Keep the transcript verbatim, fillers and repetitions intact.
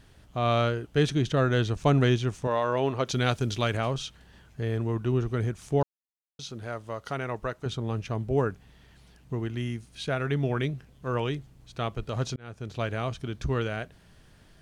Uh, basically started as a fundraiser for our own Hudson Athens Lighthouse. And what we're doing is we're going to hit four and have uh, continental breakfast and lunch on board, where we leave Saturday morning early, stop at the Hudson Athens Lighthouse, get a tour of that.